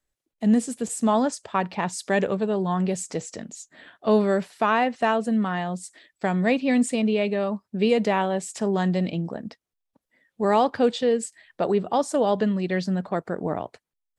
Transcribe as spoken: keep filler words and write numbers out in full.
And this is the smallest podcast spread over the longest distance, over five thousand miles from right here in San Diego via Dallas to London, England. We're all coaches, but we've also all been leaders in the corporate world.